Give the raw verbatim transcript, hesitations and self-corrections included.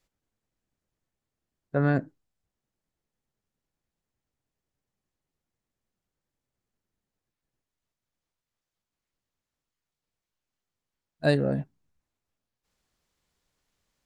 تمام. ايوه ايوه.